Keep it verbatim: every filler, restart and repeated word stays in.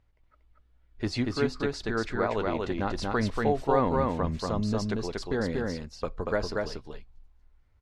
His Eucharistic, His Eucharistic spirituality, spirituality did not did spring full-grown from, from some mystical experience, experience, but progressively.